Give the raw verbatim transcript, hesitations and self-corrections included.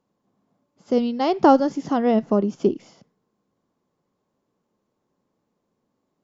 seventy nine thousand six hundred and forty six